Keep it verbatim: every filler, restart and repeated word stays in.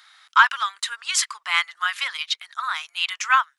I belong to a musical band in my village and I need a drum.